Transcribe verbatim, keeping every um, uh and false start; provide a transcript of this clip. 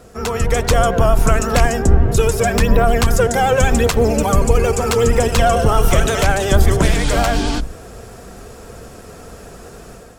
Ngoyika chapa frontline, so sending down your sakala and the puma. Bola ngoyika chapa frontline, if you wake up.